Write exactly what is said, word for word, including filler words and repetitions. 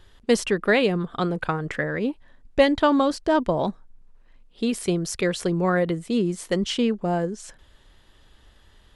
Mister Graham, on the contrary, bent almost double. He seemed scarcely more at his ease than she was.